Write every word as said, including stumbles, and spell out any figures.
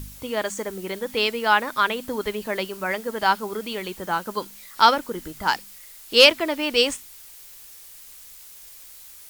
மத்திய அரசிடம் இருந்து தேவையான அனைத்து உதவிகளையும் வழங்குவதாக உறுதியளித்ததாகவும் அவர் குறிப்பிட்டார். ஏற்கனவே தேசிய